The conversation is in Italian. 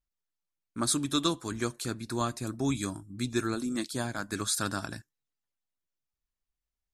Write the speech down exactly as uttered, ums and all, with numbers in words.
Ma subito dopo gli occhi abituati al buio videro la linea chiara dello stradale.